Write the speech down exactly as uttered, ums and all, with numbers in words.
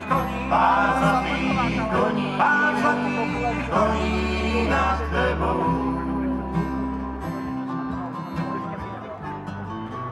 Pásatý koní, pásatý koní nad tebou.